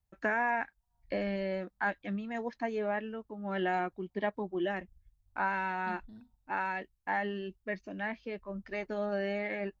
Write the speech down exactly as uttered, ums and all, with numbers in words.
acá eh, a, a mí me gusta llevarlo como a la cultura popular, a, Ujú. a- al personaje concreto de